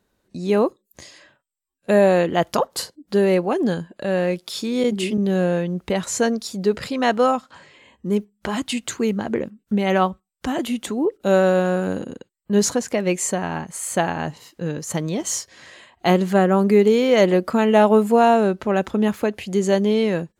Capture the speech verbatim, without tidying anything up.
Yo, euh, la tante de Ewan, euh, qui est oui. une, une personne qui, de prime abord, n'est pas du tout aimable. Mais alors, pas du tout. Euh, ne serait-ce qu'avec sa, sa, euh, sa nièce. Elle va l'engueuler. Elle, quand elle la revoit euh, pour la première fois depuis des années, euh,